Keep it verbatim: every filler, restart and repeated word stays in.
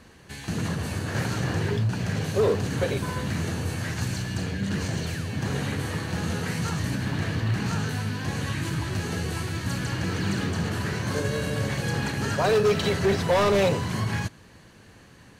Ooh, pretty. Why do they keep respawning?